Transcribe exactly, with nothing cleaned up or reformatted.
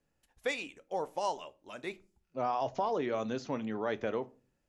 Feed or follow, Lundy? Uh, I'll follow you on this one, and you're right. That